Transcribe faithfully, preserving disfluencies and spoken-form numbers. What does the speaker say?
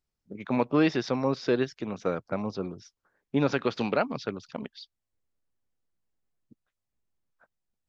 Porque como tú dices, somos seres que nos adaptamos a los y nos acostumbramos a los cambios.